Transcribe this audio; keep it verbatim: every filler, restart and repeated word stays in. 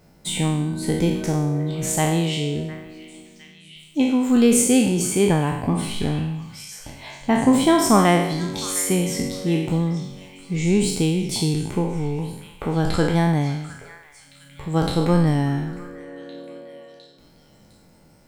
se détendre, s'alléger. Et vous vous laissez glisser dans la confiance. La confiance en la vie qui sait ce qui est bon, juste et utile pour vous, pour votre bien-être, pour votre bonheur.